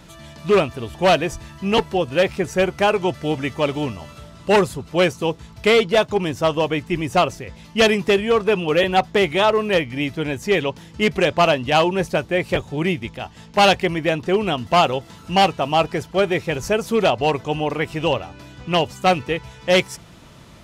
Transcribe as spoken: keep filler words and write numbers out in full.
durante los cuales no podrá ejercer cargo público alguno. Por supuesto que ella ha comenzado a victimizarse y al interior de Morena pegaron el grito en el cielo y preparan ya una estrategia jurídica para que mediante un amparo Marta Márquez pueda ejercer su labor como regidora. No obstante, ex